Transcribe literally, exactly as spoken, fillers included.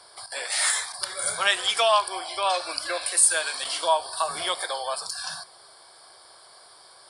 네. 원래 이거하고 이거하고 이렇게 써야 되는데 이거하고 바로 이렇게 넘어가서